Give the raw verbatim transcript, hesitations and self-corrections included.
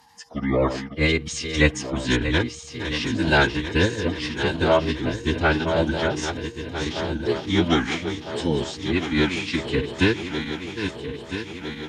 kuruyor. E-bisiklet üzerine. Şimdilerde de şirketten detaylarını alacağız. Şimdi Uber Tools diye bir şirketti.